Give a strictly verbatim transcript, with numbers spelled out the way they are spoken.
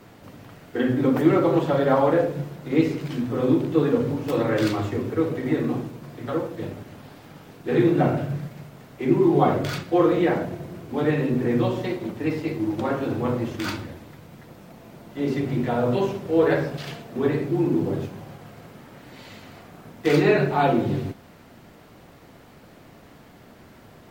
Pero lo primero que vamos a ver ahora es el producto de los cursos de reanimación. Creo que estoy bien, ¿no? ¿Fijaros? Bien. Les doy un dato. En Uruguay, por día, mueren entre doce y trece uruguayos de muerte súbita. Quiere decir que cada dos horas muere un uruguayo. Tener a alguien